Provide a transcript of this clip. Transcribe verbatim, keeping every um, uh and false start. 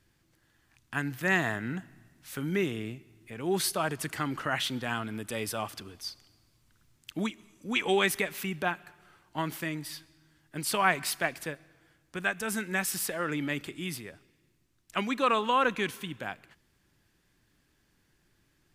And then, for me, it all started to come crashing down in the days afterwards. We, we always get feedback on things, and so I expect it, but that doesn't necessarily make it easier. And we got a lot of good feedback.